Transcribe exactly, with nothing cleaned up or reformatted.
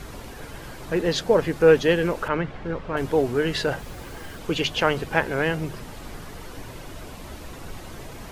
There's quite a few birds here, they're not coming, they're not playing ball really, so we just change the pattern around.